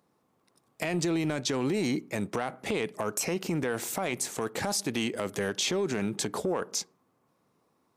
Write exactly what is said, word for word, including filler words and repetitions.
Angelina Jolie and Brad Pitt are taking their fight for custody of their children to court.